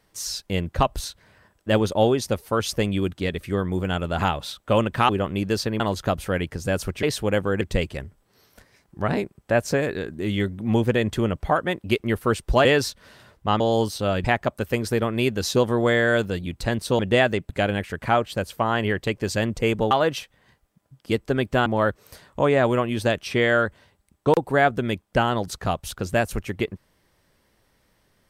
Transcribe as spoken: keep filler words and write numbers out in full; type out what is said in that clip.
in cups. That was always the first thing you would get if you were moving out of the house. Go in the cop. We don't need this anymore. Those cups ready because that's what your case, whatever it taken. Right? That's it. You're moving into an apartment, getting your first play is. Moms uh, pack up the things they don't need, the silverware, the utensil. My dad, they got an extra couch. That's fine. Here, take this end table. College, get the McDonald's more. Oh, yeah, we don't use that chair. Go grab the McDonald's cups because that's what you're getting.